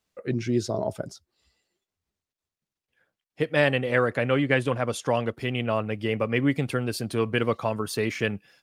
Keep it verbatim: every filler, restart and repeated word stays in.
injuries on offense. Hitman and Eric, I know you guys don't have a strong opinion on the game, but maybe we can turn this into a bit of a conversation.